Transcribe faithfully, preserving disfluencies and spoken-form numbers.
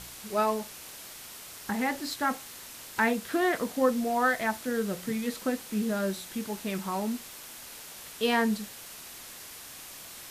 well, I had to stop. I couldn't record more after the previous clip because people came home. And